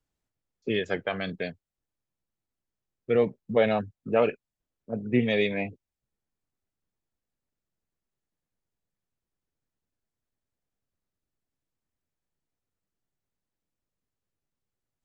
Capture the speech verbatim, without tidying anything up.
Sí, exactamente. Pero bueno, ya, ahora- dime, dime.